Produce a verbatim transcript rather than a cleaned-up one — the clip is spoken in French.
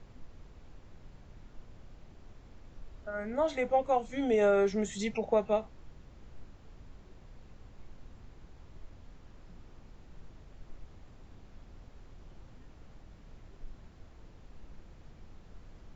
Euh, non, je l'ai pas encore vu, mais euh, je me suis dit pourquoi pas.